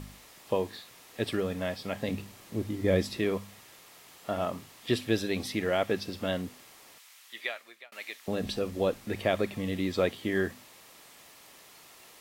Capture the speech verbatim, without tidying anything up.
folks. It's really nice, and I think with you guys too. Um, just visiting Cedar Rapids has been. You've got we've gotten a good glimpse of what the Catholic community is like here.